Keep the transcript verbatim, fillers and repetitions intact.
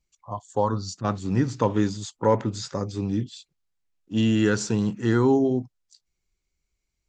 ah, fora os Estados Unidos, talvez os próprios Estados Unidos. E assim, eu